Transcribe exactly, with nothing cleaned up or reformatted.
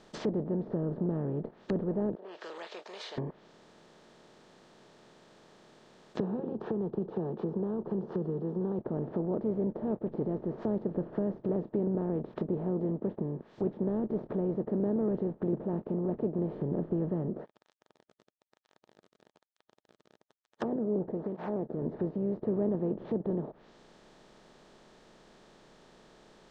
considered themselves married, but without legal recognition. The Holy Trinity Church is now considered as an icon for what is interpreted as the site of the first lesbian marriage to be held in Britain, which now displays a commemorative blue plaque in recognition of the event. Anne Walker's inheritance was used to renovate Shibden.